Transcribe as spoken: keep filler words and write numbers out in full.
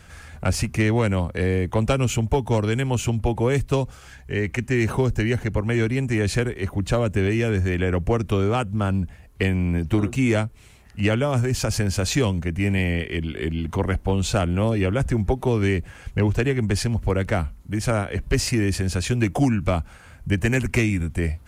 Así que bueno, eh, contanos un poco, ordenemos un poco esto, eh, ¿qué te dejó este viaje por Medio Oriente? Y ayer escuchaba, te veía desde el aeropuerto de Batman en Turquía, y hablabas de esa sensación que tiene el, el corresponsal, ¿no? Y hablaste un poco de, me gustaría que empecemos por acá, de esa especie de sensación de culpa, de tener que irte.